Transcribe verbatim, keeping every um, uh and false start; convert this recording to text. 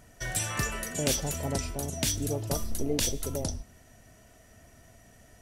Evet arkadaşlar, Euro Truck Simulator ikide